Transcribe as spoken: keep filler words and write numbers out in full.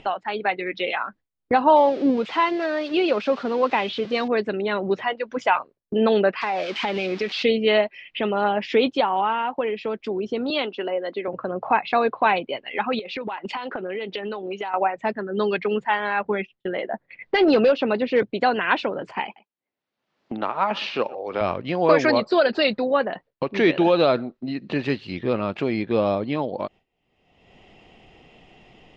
早餐一般就是这样。然后午餐呢，因为有时候可能我赶时间或者怎么样，午餐就不想弄得太太那个，就吃一些什么水饺啊，或者说煮一些面之类的，这种可能快稍微快一点的。然后也是晚餐可能认真弄一下，晚餐可能弄个中餐啊或者之类的。那你有没有什么就是比较拿手的菜？拿手的，因为或者说你做的最多的。我最多的，你这这几个呢，做一个，因为我。